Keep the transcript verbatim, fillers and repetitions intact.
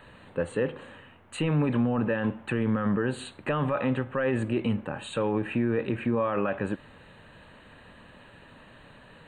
That's it. Team with more than three members. Canva Enterprise, get in touch. So if you if you are like a